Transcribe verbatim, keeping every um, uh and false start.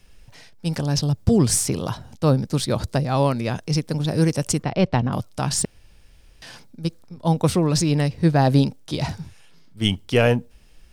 minkälaisella pulssilla toimitusjohtaja on ja, ja sitten kun sä yrität sitä etänä ottaa se, onko sulla siinä hyvää vinkkiä? Vinkkiä en